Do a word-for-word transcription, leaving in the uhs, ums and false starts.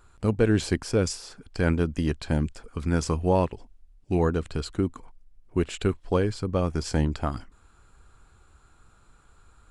No better success attended the attempt of Nezahualcóyotl, Lord of Tezcuco, which took place about the same time.